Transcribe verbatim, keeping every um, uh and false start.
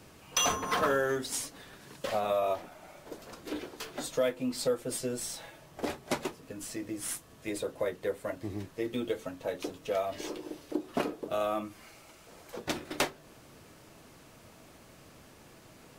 curves, uh, striking surfaces. As you can see, these these are quite different. Mm-hmm. They do different types of jobs. Um,